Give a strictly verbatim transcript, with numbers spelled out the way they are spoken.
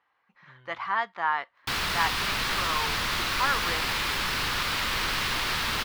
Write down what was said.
that had that that intro guitar riff